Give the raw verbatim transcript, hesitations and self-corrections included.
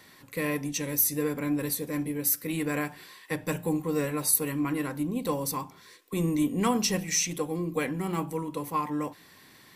che dice che si deve prendere i suoi tempi per scrivere e per concludere la storia in maniera dignitosa, quindi non c'è riuscito, comunque non ha voluto farlo